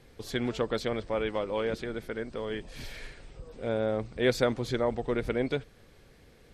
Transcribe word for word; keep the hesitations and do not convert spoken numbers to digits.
Sin muchas ocasiones para rival. Hoy ha sido diferente, hoy uh, ellos se han posicionado un poco diferente.